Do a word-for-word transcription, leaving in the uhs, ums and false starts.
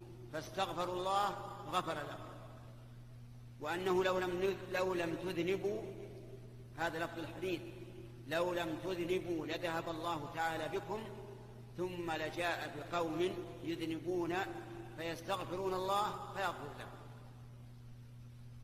فاستغفروا الله غفر لهم، وأنه لو لم لو لم تذنبوا، هذا لفظ الحديث، لو لم تذنبوا لذهب الله تعالى بكم ثم لجاء بقوم يذنبون فيستغفرون الله فيغفر لهم.